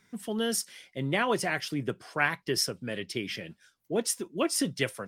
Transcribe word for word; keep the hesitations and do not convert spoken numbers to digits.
mindfulness, and now it's actually the practice of meditation. What's the what's the difference?